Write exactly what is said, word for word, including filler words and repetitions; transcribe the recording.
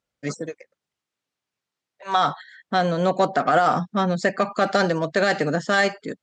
りするけど。まあ、あの、残ったから、あの、せっかく買ったんで持って帰ってくださいって言っ